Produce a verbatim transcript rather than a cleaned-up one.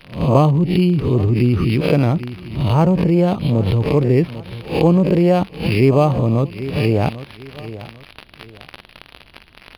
ᱟᱦᱩᱛᱤ ᱦᱩᱫᱽᱦᱩᱫᱤ ᱦᱩᱭᱩᱜ ᱠᱟᱱᱟ ᱵᱷᱟᱨᱚᱛ ᱨᱮᱭᱟᱜ ᱢᱚᱫᱽᱫᱷᱚᱯᱨᱚᱫᱮᱥ ᱯᱚᱱᱚᱛ ᱨᱮᱭᱟᱜ ᱨᱮᱣᱟ ᱦᱚᱱᱚᱛ ᱨᱮᱭᱟᱜ